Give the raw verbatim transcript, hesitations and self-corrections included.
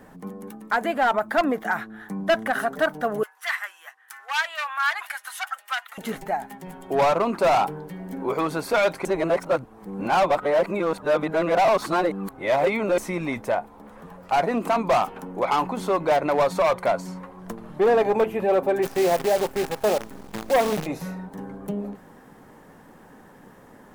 adigaaba ka mid ah dadka khatarta wajahaya waayo maalin kasta socod baad ku jirtaa waa runta wuxuu socodka nagad naabaqayniyo dabidangira osnani yaayuna silita arrintanba waxaan ku soo gaarnaa waa socodkaas bila laga ma jiro la falisay hadii aad u fiirsato waa midis